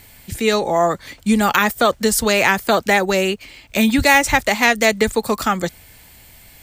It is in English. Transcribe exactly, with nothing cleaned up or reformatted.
feel, or, you know, I felt this way, I felt that way. And you guys have to have that difficult conversation.